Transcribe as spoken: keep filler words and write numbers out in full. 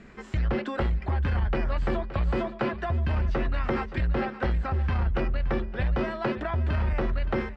Cintura quadrada, dá soca, socada forte na rabeta da safada. Leva ela pra praia,